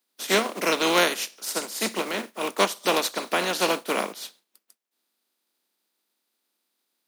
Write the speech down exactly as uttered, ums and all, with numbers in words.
Això redueix sensiblement el cost de les campanyes electorals.